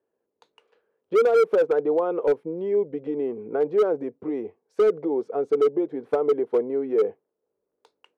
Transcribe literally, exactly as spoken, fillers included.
January first na the one of new beginning. Nigerians dey pray, set goals and celebrate with family for new year.